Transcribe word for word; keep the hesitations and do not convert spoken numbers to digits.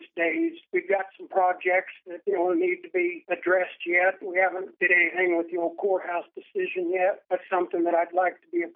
these days. We've got some projects that you know need to be addressed yet. We haven't did anything with the old courthouse decision yet. That's something that I'd like to be a